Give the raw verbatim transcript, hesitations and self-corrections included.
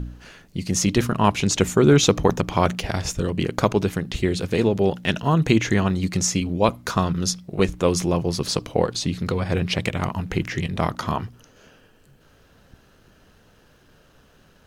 You can see different options to further support the podcast. There will be a couple different tiers available, and on Patreon, you can see what comes with those levels of support. So you can go ahead and check it out on patreon dot com.